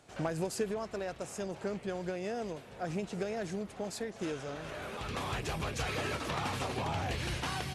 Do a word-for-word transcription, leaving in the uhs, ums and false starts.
Mas você vê um atleta sendo campeão ganhando, a gente ganha junto com certeza, né?